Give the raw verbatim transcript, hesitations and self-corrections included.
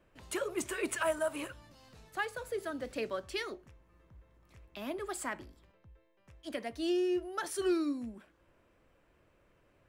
Tell Mister It's I love you. Soy sauce is on the table too. And wasabi. Itadakimasu!